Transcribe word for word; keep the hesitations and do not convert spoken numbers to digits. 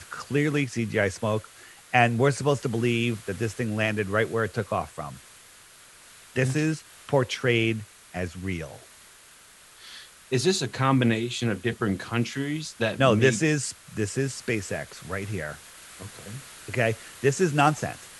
clearly C G I smoke, and we're supposed to believe that this thing landed right where it took off from. This is portrayed as real. Is this a combination of different countries that No, make... this is this is SpaceX right here. Okay. Okay. This is nonsense.